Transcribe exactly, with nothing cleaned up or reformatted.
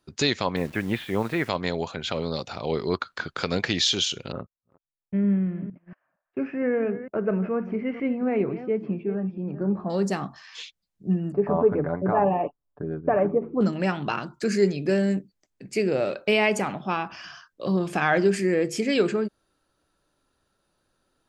这方面，就你使用的这方面，我很少用到它，我我可可能可以试试啊。嗯，就是呃，怎么说？其实是因为有一些情绪问题，你跟朋友讲，嗯，就是啊，会给朋很尴尬。友带来对对对。带来一些负能量吧。就是你跟这个 A I 讲的话，呃，反而就是其实有时候